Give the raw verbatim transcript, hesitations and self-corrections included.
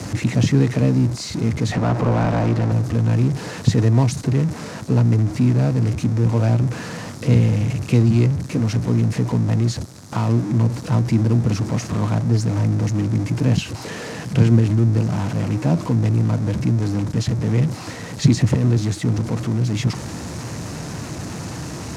justificació de crèdits que se va aprovar ahir en el plenari se demostra la mentida de l'equip de govern eh, que dia que no se podien fer convenis al, no, al tindre un pressupost prorrogat des de l'any dos mil vint-i-tres. Res més lluny de la realitat, com venim advertint des del P S P B, si se feien les gestions oportunes, això